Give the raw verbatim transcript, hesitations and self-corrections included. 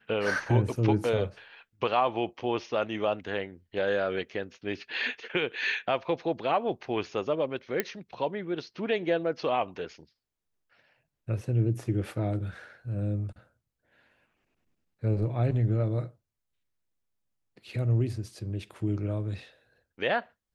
Äh, po, So po, sieht's äh, aus. Bravo-Poster an die Wand hängen. Ja, ja, wer kennt's nicht. Apropos Bravo-Poster, sag mal, mit welchem Promi würdest du denn gern mal zu Abend essen? Das ist ja eine witzige Frage. Ähm, ja, so einige, aber Keanu Reeves ist ziemlich cool, glaube ich. Wer?